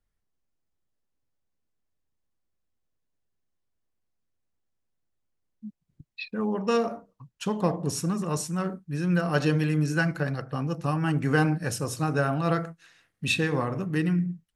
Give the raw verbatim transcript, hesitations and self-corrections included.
İşte orada çok haklısınız. Aslında bizim de acemiliğimizden kaynaklandı. Tamamen güven esasına dayanarak bir şey vardı. Benim